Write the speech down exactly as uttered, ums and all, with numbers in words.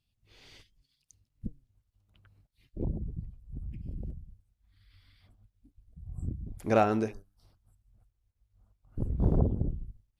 Grande.